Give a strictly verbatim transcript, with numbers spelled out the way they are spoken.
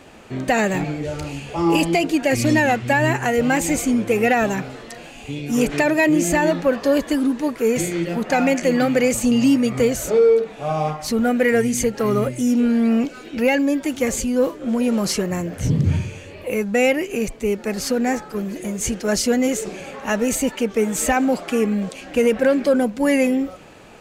Esta equitación adaptada además es integrada y está organizado por todo este grupo que es, justamente el nombre es Sin Límites, su nombre lo dice todo, y mmm, realmente que ha sido muy emocionante. Eh, ver este, personas con, en situaciones a veces que pensamos que, que de pronto no pueden